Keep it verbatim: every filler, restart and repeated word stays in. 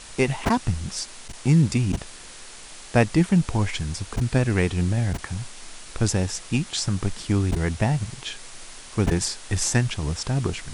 It happens, indeed, that different portions of Confederated America possess each some peculiar advantage for this essential establishment.